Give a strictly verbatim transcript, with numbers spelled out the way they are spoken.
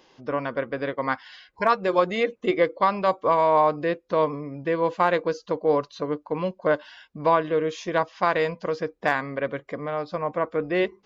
drone per vedere com'è. Però devo dirti che quando ho detto devo fare questo corso, che comunque voglio riuscire a fare entro settembre, perché me lo sono proprio detto,